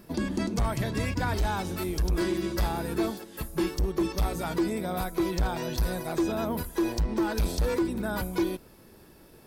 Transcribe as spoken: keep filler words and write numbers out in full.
Gosta de cachaça, de rolê de paredão, de culto com as amigas, vaquejada, ostentação. Mas eu sei que não vê.